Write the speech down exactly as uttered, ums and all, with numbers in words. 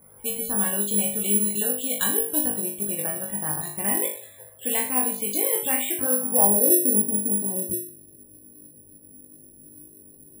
නීති සමාලෝචනය තුළින් ලෝකයේ අනිත් පොතක විත්ති පිළිබඳව කතා බහ කරන්නේ ශ්‍රී ලංකාවේ සිට ප්‍රශ්න ප්‍රවෘත්ති ජාලයේ ශ්‍රී ලංකා ශාඛාවේ